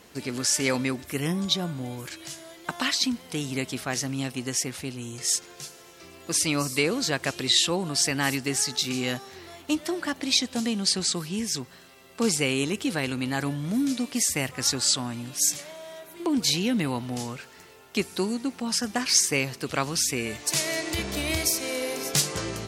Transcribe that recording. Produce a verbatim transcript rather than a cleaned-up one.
Porque você é o meu grande amor, a parte inteira que faz a minha vida ser feliz. O Senhor Deus já caprichou no cenário desse dia, então capriche também no seu sorriso, pois é Ele que vai iluminar o mundo que cerca seus sonhos. Bom dia, meu amor, que tudo possa dar certo para você.